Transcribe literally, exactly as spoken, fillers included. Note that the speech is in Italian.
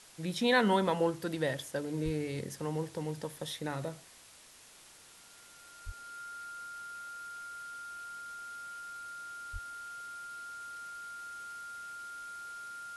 vicina a noi ma molto diversa, quindi sono molto molto affascinata.